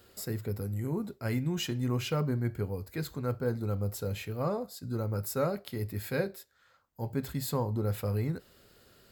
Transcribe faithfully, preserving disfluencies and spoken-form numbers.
Saïf Katan Yud, Aïnou Shenilosha Bemeperot. Qu'est-ce qu'on appelle de la matzah Ashira? C'est de la matzah qui a été faite en pétrissant de la farine